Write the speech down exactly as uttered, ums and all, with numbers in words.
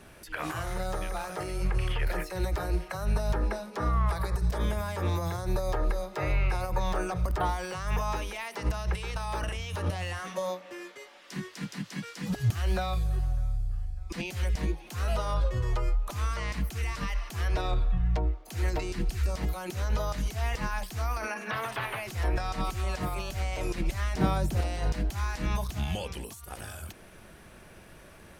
Llamando pa' ti, canciones cantando, pa' que tú te me vayas mojando. Claro como en la puerta del Lambo, y ese todito rico este Lambo. Ando, millones flipando, con el fira hartando. En el disquito coneando, y el aso con las namas aquellando. Y los giles mirándose, para mujer. Módulo Startup.